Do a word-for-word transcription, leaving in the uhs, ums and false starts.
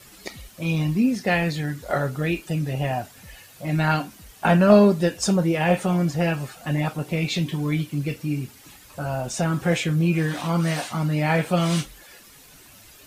And these guys are, are a great thing to have. And now, I know that some of the iPhones have an application to where you can get the uh, sound pressure meter on that on the iPhone.